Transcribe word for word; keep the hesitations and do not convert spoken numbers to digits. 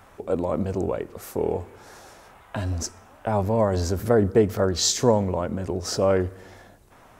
at light middleweight before, and Alvarez is a very big, very strong light middle, so